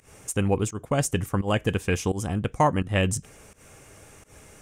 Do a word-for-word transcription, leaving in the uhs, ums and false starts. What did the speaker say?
than what was requested from elected officials and department heads.